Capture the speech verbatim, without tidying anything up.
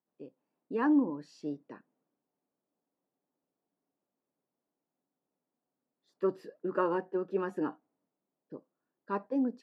でヤグを敷いた。一つ伺っておきますが、と勝手口